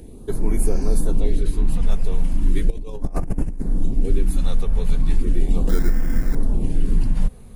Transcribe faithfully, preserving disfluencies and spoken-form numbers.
v uliciach mesta, takže som sa na to vybodol a pôjdem sa na to pozrieť niekedy inokedy.